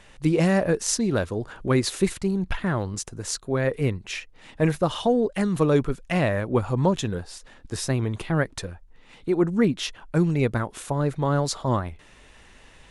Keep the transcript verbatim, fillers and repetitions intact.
The air at sea level weighs fifteen pounds to the square inch, and if the whole envelope of air were homogeneous, the same in character, it would reach only about five miles high.